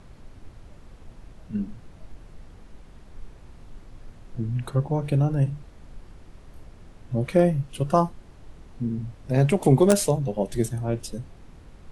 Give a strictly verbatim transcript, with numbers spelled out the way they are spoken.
음. 음, 그럴 것 같긴 하네. 오케이, 좋다. 음, 내가 좀 궁금했어. 너가 어떻게 생각할지.